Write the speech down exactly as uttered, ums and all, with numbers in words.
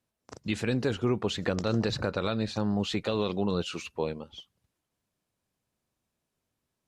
Diferentes grupos y cantantes catalanes han musicado algunos de sus poemas.